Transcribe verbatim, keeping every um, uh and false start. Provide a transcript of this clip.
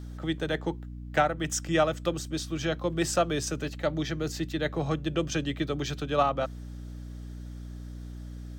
takový ten jako karmický, ale v tom smyslu, že jako my sami se teďka můžeme cítit jako hodně dobře díky tomu, že to děláme.